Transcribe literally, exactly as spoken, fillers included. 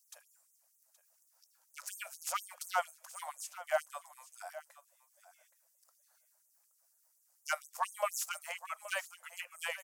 And promise that he would make the great day